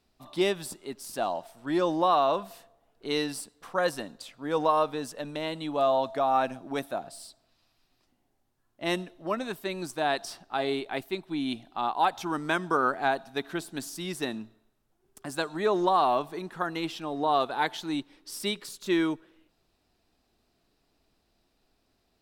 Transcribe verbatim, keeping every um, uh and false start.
gives itself. Real love is present. Real love is Emmanuel, God with us. And one of the things that I, I think we uh, ought to remember at the Christmas season is that real love, incarnational love, actually seeks to